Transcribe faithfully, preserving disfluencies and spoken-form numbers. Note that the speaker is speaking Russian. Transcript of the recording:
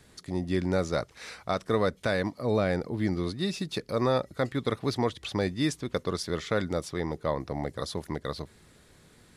недель назад. А открывать таймлайн Windows десять на компьютерах вы сможете посмотреть действия, которые совершали над своим аккаунтом Microsoft, Microsoft